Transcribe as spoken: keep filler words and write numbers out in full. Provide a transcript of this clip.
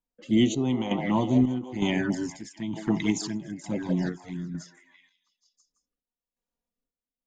It usually meant Northern Europeans as distinct from Eastern and Southern Europeans.